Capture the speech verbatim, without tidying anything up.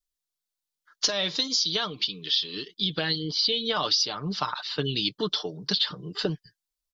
在分析样品时，一般先要想法分离不同的成分。